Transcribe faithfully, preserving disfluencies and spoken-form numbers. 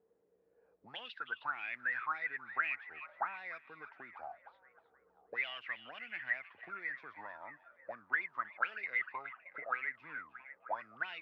Most of the time, they hide in branches high up in the treetops. They are from one and a half to two inches long and breed from early April to early June, when night